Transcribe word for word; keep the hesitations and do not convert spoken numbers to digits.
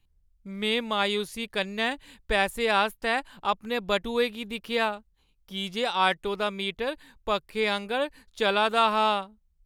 में मायूसी कन्नै पैसे आस्तै अपने बटुए गी दिक्खेआ की जे आटो दा मीटर पक्खे आंह्‌गर चला दा हा।